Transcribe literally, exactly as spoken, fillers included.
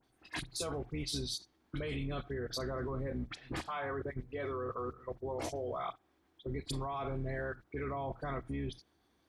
several pieces mating up here, so I got to go ahead and tie everything together or it'll blow a hole out. So get some rod in there, get it all kind of fused